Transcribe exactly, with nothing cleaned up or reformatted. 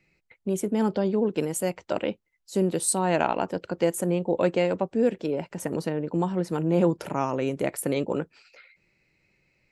Niin sitten meillä on tuo julkinen sektori, synnytyssairaalat, jotka tiedätkö, niin kuin oikein jopa pyrkii ehkä semmoiseen niin kuin mahdollisimman neutraaliin tiedätkö, niin kuin